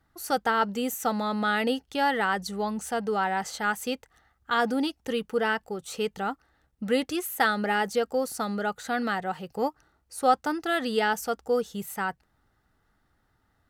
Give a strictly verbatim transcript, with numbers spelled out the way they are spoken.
शताब्दीसम्म माणिक्य राजवंशद्वारा शासित आधुनिक त्रिपुराको क्षेत्र ब्रिटिस साम्राज्यको संरक्षणमा रहेको स्वतन्त्र रियासतको हिस्सा